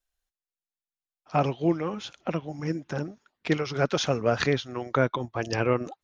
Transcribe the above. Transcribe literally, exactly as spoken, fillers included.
Algunos argumentan que los gatos salvajes nunca acompañaron